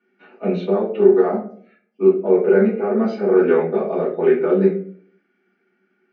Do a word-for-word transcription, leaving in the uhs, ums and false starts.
Ens va atorgar el Premi Carme Serrallonga a la qualitat lingüística.